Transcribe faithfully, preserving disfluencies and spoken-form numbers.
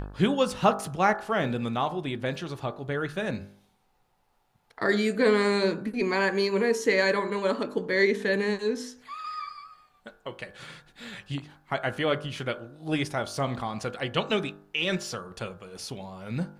Who was Huck's black friend in the novel The Adventures of Huckleberry Finn? Are you gonna be mad at me when I say I don't know what a Huckleberry Finn is? Okay. He, I feel like you should at least have some concept. I don't know the answer to this one.